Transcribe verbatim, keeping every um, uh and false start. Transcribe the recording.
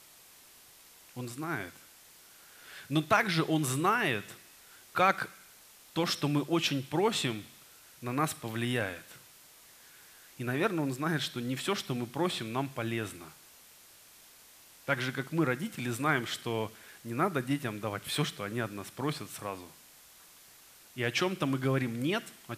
Он знает. Но также Он знает, как то, что мы очень просим, на нас повлияет. И, наверное, Он знает, что не все, что мы просим, нам полезно. Так же, как мы, родители, знаем, что не надо детям давать все, что они от нас просят сразу. И о чем-то мы говорим «нет», о